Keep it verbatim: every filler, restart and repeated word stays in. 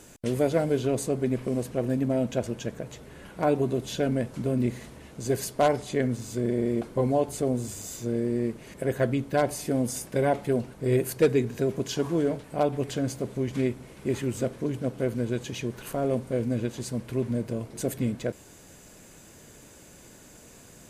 Uważamy, że osoby niepełnosprawne nie mają czasu czekać. Albo dotrzemy do nich ze wsparciem, z pomocą, z rehabilitacją, z terapią wtedy, gdy tego potrzebują, albo często później jest już za późno, pewne rzeczy się utrwalą, pewne rzeczy są trudne do cofnięcia.